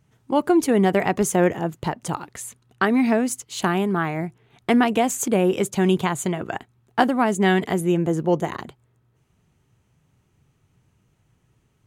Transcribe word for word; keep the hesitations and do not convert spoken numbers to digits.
Welcome to another episode of Pep Talks. I'm your host, Cheyenne Meyer, and my guest today is Tony Casanova, otherwise known as the Invisible Dad.